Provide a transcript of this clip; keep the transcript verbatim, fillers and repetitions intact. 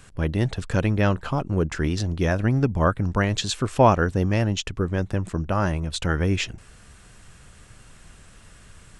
By dint of cutting down cottonwood trees and gathering the bark and branches for fodder, they managed to prevent them from dying of starvation.